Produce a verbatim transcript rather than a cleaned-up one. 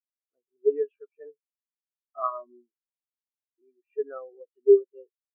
like in the video description. Um, you should know what to do with it.